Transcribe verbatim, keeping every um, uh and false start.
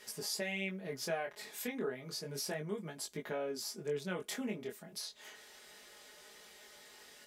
It's the same exact fingerings and the same movements because there's no tuning difference.